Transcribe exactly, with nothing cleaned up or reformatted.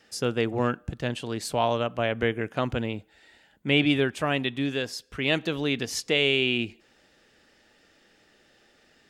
so they weren't potentially swallowed up by a bigger company. Maybe they're trying to do this preemptively to stay